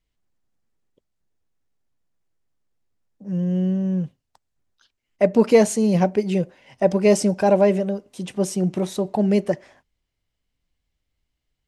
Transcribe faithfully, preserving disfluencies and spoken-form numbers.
Hum, é porque assim, rapidinho. É porque assim, o cara vai vendo que, tipo assim, o professor comenta.